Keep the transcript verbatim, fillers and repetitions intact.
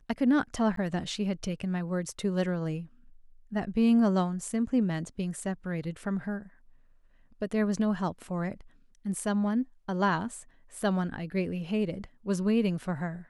I could not tell her that she had taken my words too literally, that being alone simply meant being separated from her. But there was no help for it, and someone, alas, someone I greatly hated, was waiting for her.